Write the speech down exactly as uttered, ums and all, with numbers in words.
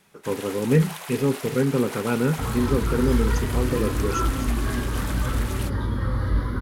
El reglament és el torrent de la Cabana dins el terme municipal de les Llosses.